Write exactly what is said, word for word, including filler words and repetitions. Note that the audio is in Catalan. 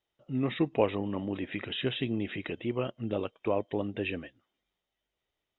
No suposa una modificació significativa de l'actual plantejament.